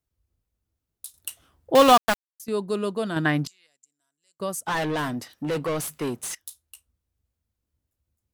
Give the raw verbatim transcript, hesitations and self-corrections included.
ụlọ kachasị ogologo na Nigeria dị na Lagos Island, Lagos State.